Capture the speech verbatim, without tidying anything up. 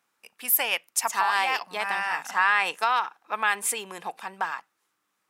พิเศษเฉพาะแยกออกมาแยกต่างหากใช่ก็ประมาณ สี่หมื่นหกพัน บาท